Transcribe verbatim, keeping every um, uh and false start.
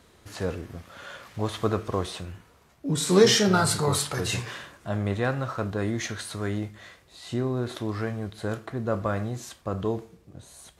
Церковью. Господа просим. Услыши нас, Господи. О мирянах, отдающих свои силы служению Церкви, дабы они сподоб...